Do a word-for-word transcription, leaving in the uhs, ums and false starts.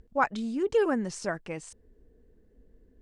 What do you do in the circus?